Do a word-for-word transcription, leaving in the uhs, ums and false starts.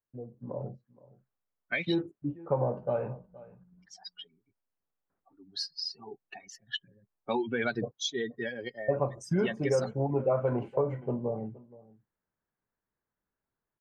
Maus, Maus. Echt? vierzig Komma drei. Das ist crazy. Aber du musst es so geil herstellen. Oh, warte, äh, äh, einfach vierziger Tone darf er nicht Vollsprint machen.